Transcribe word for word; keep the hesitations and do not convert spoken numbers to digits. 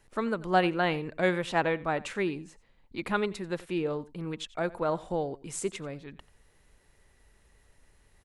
From the bloody lane, overshadowed by trees, you come into the field in which Oakwell Hall is situated.